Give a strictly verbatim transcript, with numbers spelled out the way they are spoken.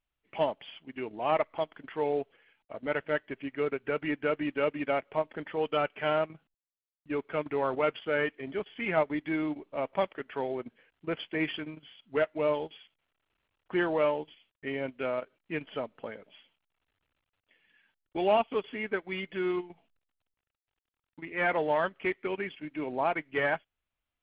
pumps. We do a lot of pump control. Uh, matter of fact, if you go to w w w dot pump control dot com, you'll come to our website and you'll see how we do uh, pump control in lift stations, wet wells, clear wells, and uh, in sump plants. We'll also see that we do, we add alarm capabilities. We do a lot of gas